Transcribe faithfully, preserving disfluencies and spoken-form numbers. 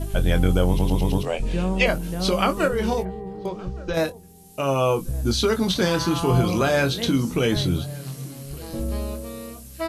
I think I knew that one was right. Yeah, so I'm very hopeful that uh, the circumstances for his last two places